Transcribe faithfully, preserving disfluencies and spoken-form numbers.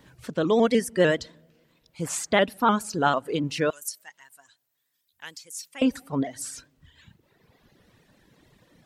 For the Lord is good, his steadfast love endures forever, and his faithfulness